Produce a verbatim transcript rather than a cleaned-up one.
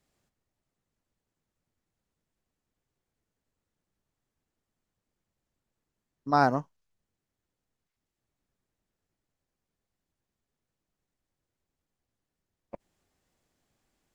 Mano,